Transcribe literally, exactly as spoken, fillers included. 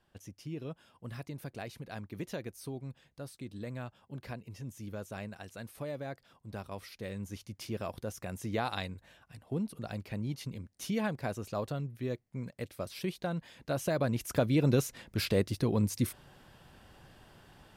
als die Tiere und hat den Vergleich mit einem Gewitter gezogen. Das geht länger und kann intensiver sein als ein Feuerwerk und darauf stellen sich die Tiere auch das ganze Jahr ein. Ein Hund und ein Kaninchen im Tierheim Kaiserslautern wirken etwas schüchtern. Das sei aber nichts Gravierendes, bestätigte uns die